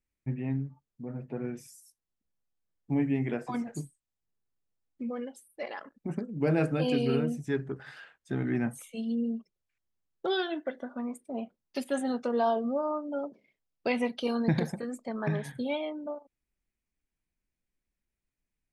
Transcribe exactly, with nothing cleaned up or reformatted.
Muy bien, buenas tardes. Muy bien, gracias. Buenos, buenos será. Buenas noches, ¿verdad? Sí, Eh, es cierto. Se me olvida. sí, no, no importa, Juan, está bien. Tú estás en otro lado del mundo, puede ser que donde tú estés esté amaneciendo.